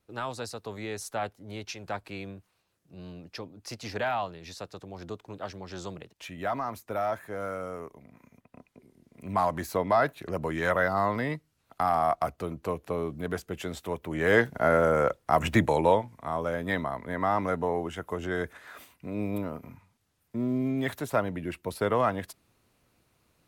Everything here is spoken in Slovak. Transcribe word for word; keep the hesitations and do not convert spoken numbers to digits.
naozaj sa to vie stať niečím takým, čo cítiš reálne, že sa to môže dotknúť, až môže zomrieť. Či ja mám strach, e, mal by som mať, lebo je reálny a, a to, to, to nebezpečenstvo tu je e, a vždy bolo, ale nemám. Nemám, lebo už akože mm, nechce sa mi byť už posero a nechce